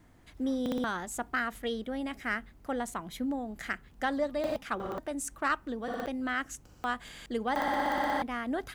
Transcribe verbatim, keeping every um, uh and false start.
มีสปาฟรีด้วยนะคะคนละสองชั่วโมงค่ะก็เลือกได้เลยค่ะว่าเป็นสครับหรือว่าเป็นมาร์คหรือว่าธรรมดานวด